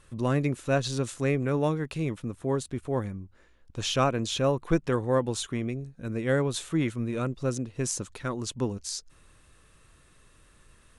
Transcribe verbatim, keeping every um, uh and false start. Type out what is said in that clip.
Blinding flashes of flame no longer came from the forest before him. The shot and shell quit their horrible screaming, and the air was free from the unpleasant hiss of countless bullets.